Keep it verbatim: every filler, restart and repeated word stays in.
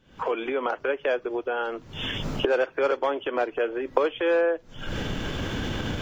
کلی رو مطرح کرده بودن که در اختیار بانک مرکزی باشه